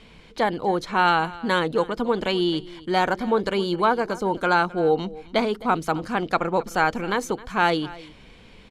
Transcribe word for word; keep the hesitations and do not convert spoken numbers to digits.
จันทร์โอชานายกรัฐมนตรีและรัฐมนตรีว่าการกระทรวงกลาโหมได้ให้ความสำคัญกับระบบสาธารณสุขไทย